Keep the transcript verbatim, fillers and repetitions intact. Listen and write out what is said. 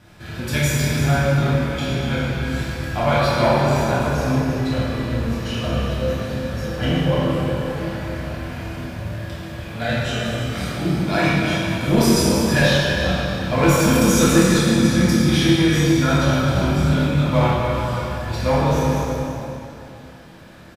Der Text ist halt, aber ich glaube, das ist einfach so eine gute Technik, wenn man es schreibt. Also ein Wort für Leidenschaft. Uh, Leidenschaft. Großes Wort, Passion. Aber das trifft es tatsächlich gut. Es klingt so klischeemäßig, die Leidenschaft zu können, aber ich glaube, das ist